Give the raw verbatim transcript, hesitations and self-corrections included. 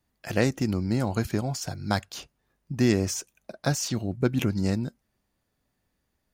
Elle a été nommée en référence à Makh, déesse assyro-babylonienne.